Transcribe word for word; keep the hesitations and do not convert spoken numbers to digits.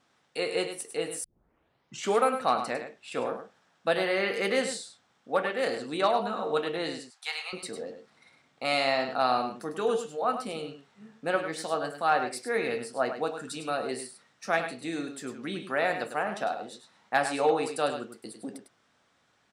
It, it's it's short on content, sure, but it it is what it is. We all know what it is getting into it. And um, for those wanting Metal Gear Solid five experience, like what Kojima is trying to do to rebrand the franchise, as he always does with with